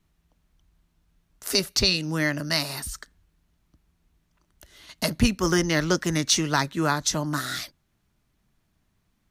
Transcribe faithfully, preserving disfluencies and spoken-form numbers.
fifteen wearing a mask. And people in there looking at you like you out your mind.